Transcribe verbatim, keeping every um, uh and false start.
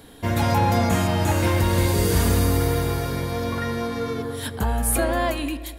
I say